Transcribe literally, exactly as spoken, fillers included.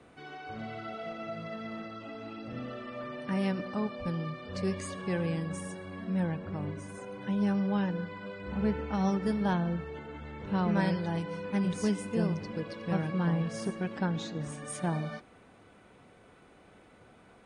I am open to experience miracles. I am one with all the love, power, my life, and wisdom with of my superconscious self.